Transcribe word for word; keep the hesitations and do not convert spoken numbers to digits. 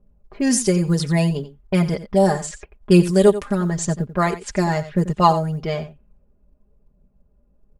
Tuesday was rainy, and at dusk gave little promise of a bright sky for the following day.